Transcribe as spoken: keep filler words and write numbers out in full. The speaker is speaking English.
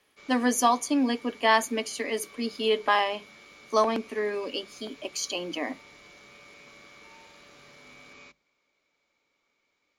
The resulting liquid-gas mixture is preheated by flowing through a heat exchanger.